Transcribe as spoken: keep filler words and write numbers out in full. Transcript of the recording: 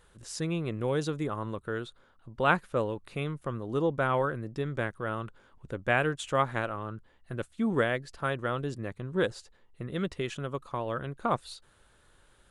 The singing and noise of the onlookers, a black fellow came from the little bower in the dim background with a battered straw hat on and a few rags tied round his neck and wrist, in imitation of a collar and cuffs.